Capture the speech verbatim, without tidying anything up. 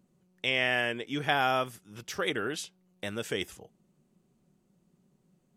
And you have the traitors and the faithful.